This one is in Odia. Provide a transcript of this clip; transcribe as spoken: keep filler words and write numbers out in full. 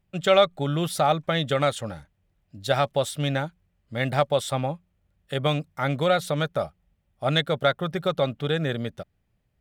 ଏ ଅଞ୍ଚଳ କୁଲୁ ଶାଲ୍ ପାଇଁ ଜଣାଶୁଣା, ଯାହା ପଶ୍ମିନା, ମେଣ୍ଢା ପଶମ ଏବଂ ଆଙ୍ଗୋରା ସମେତ ଅନେକ ପ୍ରାକୃତିକ ତନ୍ତୁରେ ନିର୍ମିତ ।